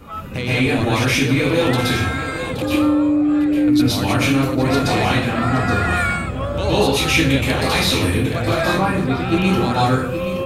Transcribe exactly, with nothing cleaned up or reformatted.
Hay and water should be available to you, since large enough for the light. Bulbs should be kept isolated, but provided with heating water